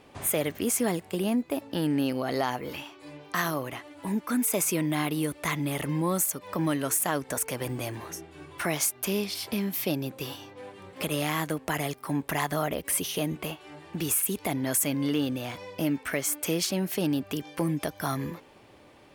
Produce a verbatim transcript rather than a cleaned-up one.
Servicio al cliente inigualable. Ahora, un concesionario tan hermoso como los autos que vendemos. Prestige Infiniti. Creado para el comprador exigente. Visítanos en línea en prestige infiniti punto com.